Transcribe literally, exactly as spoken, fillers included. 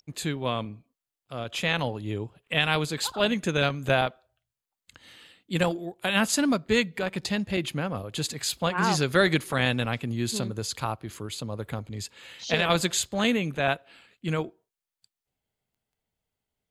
to um, uh, channel you, and I was explaining to them that, you know, and I sent him a big, like a ten page memo, just explain, because wow. he's a very good friend and I can use some mm-hmm. of this copy for some other companies. Sure. And I was explaining that, you know,